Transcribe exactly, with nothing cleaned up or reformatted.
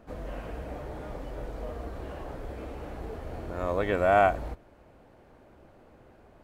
Oh, look at that.